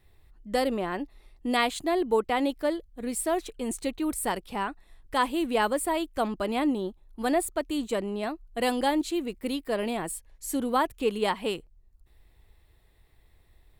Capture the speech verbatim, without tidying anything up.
दरम्यान, national botanical research इन्स्टिट्यूटसारख्या काही व्यावसायिक कंपन्यांनी वनस्पतीजन्य रंगांची विक्री करण्यास सुरुवात केली आहे.